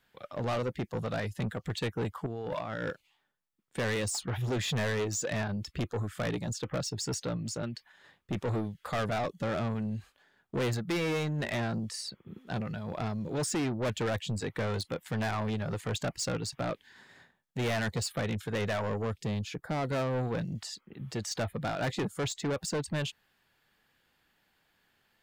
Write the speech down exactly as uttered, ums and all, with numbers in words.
a lot of the people that I think are particularly cool are various revolutionaries and people who fight against oppressive systems and people who carve out their own ways of being, and I don't know, um, we'll see what directions it goes, but for now, you know, the first episode is about the anarchists fighting for the eight-hour workday in Chicago, and did stuff about, actually the first two episodes managed